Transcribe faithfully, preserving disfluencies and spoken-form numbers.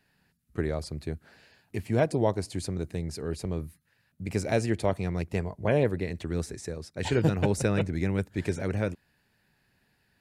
Pretty awesome too. If you had to walk us through some of the things or some of, because as you're talking, I'm like, damn, why did I ever get into real estate sales? I should have done wholesaling to begin with because I would have